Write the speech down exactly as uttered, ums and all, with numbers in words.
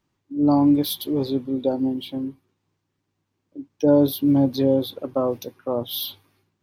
Longest visible dimension, it thus measures about across.